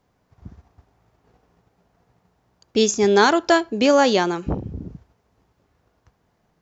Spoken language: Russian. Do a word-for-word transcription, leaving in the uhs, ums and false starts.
песня наруто балаяна